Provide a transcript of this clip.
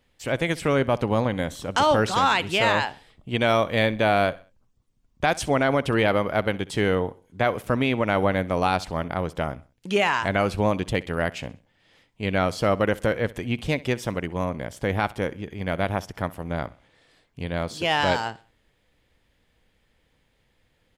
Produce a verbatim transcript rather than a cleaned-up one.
I think it's really about the willingness of the oh, person. Oh, God, and yeah. So, you know, and uh, that's when I went to rehab. I've been to two. That for me, when I went in the last one, I was done. Yeah. And I was willing to take direction. You know, so, but if the, if the, you can't give somebody willingness, they have to, you know, that has to come from them, you know? So, yeah.